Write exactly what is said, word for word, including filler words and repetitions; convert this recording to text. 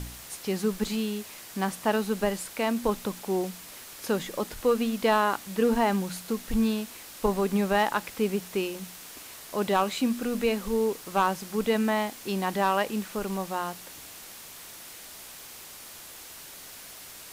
Stězubří na Starozuberském potoku, což odpovídá druhému stupni povodňové aktivity. O dalším průběhu vás budeme i nadále informovat.